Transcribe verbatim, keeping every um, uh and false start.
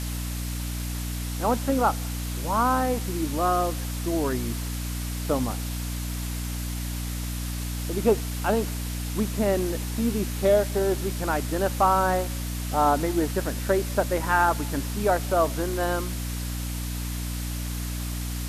Now I want you to think about, why do we love stories so much? Because I think we can see these characters, we can identify uh, maybe with different traits that they have, we can see ourselves in them.